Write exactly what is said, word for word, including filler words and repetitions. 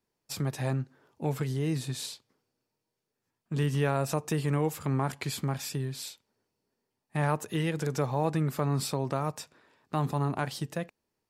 met hen over Jezus. Lydia zat tegenover Marcus Marcius. Hij had eerder de houding van een soldaat dan van een architect.